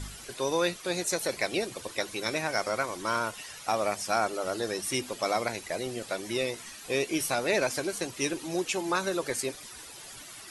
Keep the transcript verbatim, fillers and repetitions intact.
todo esto es ese acercamiento, porque al final es agarrar a mamá, abrazarla, darle besitos, palabras de cariño también, eh, y saber, hacerle sentir mucho más de lo que siempre